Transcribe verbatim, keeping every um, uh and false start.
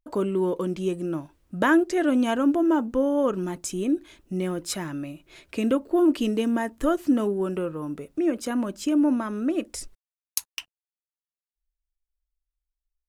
koluwo ondiegno. Bang' tero nyarombo mabor matin, ne ochame, kendo kuom kinde mathoth nowuondo rombe, mi ochamo chiemo mamit.